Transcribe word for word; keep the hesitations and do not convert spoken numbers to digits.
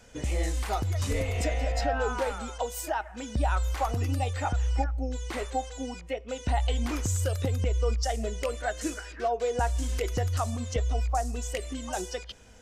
Hands up เธอเธอเลยเรดิโอแซบไม่อยากฟังหรือไงครับพวกกูเผ็ดพวกกูเด็ดไม่แพ้ไอ้มืดเสิร์ฟเพลงเด็ดโดนใจเหมือนโดนกระทืบรอเวลาที่เด็ดจะทำมึงเจ็บท้องฟันมึงเสร็จทีหลังจะ